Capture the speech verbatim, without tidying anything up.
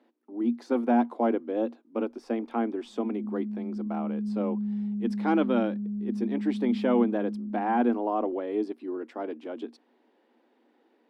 reeks of that quite a bit, but at the same time, there's so many great things about it. So it's kind of a, it's an interesting show in that it's bad in a lot of ways if you were to try to judge it.